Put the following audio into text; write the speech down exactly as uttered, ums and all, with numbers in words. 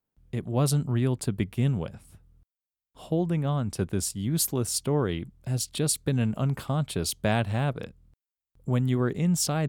It wasn't real to begin with. Holding on to this useless story has just been an unconscious bad habit. When you were inside